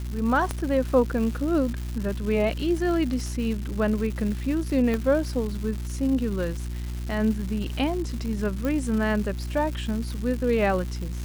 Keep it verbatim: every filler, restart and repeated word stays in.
We must therefore conclude that we are easily deceived when we confuse universals with singulars, and the entities of reason and abstractions with realities.